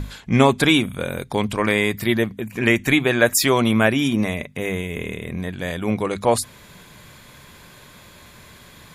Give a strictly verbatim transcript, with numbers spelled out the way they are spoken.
No Triv contro le, tri, le trivellazioni marine e nel, lungo le coste